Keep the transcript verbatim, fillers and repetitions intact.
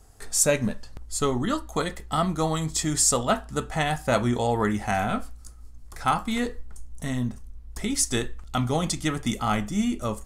segment. So real quick, I'm going to select the path that we already have, copy it and paste it. I'm going to give it the I D of